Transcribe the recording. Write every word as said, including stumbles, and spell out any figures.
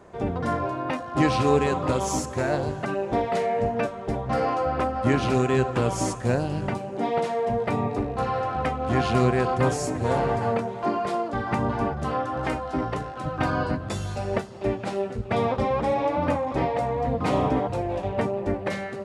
Дежурит тоска, дежурит тоска, дежурит тоска.